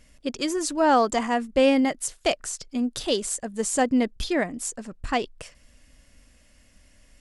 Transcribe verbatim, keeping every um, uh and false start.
It is as well to have bayonets fixed in case of the sudden appearance of a pike.